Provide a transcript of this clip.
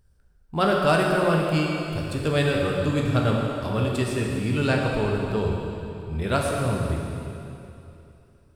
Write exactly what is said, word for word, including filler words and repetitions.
మన కార్యక్రమానికి ఖచ్చితమైన రద్దు విధానం అమలు చేసే వీలు లేకపోవడంతో నిరాశగా ఉంది.